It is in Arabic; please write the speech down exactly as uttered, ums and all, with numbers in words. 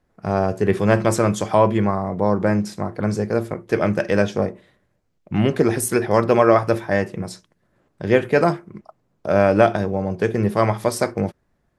آه تليفونات مثلا صحابي مع باور بانكس مع كلام زي كده، فبتبقى متقلة شوية. ممكن احس الحوار ده مرة واحدة في حياتي مثلا. غير كده آه لا، هو منطقي ان فيها محفظتك